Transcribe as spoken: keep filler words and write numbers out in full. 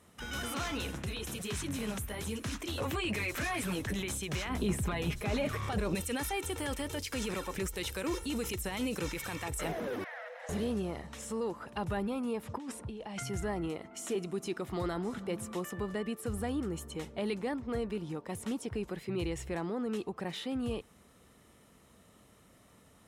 Звони двести десять девяносто один и три. Выиграй праздник для себя и своих коллег. Подробности на сайте тэ эл тэ точка европа плюс точка ру и в официальной группе ВКонтакте. Зрение, слух, обоняние, вкус и осязание. Сеть бутиков Mon Amour. Пять способов добиться взаимности. Элегантное белье, косметика и парфюмерия с феромонами, украшения